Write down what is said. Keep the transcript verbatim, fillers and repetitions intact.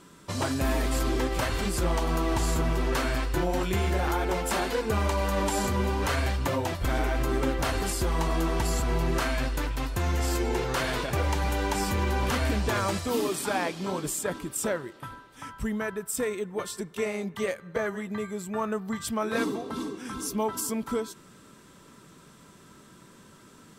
My next to the khakis on. Super more leader, I don't tag along. Super no pad with a pack of songs. Super kicking down doors, I ignore the secretary. Premeditated, watch the game get buried. Niggas wanna reach my level, smoke some kush.